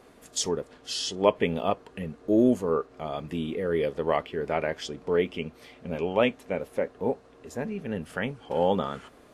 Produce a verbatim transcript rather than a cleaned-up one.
sort of slumping up and over um, the area of the rock here without actually breaking. And I liked that effect. Oh, is that even in frame? Hold on.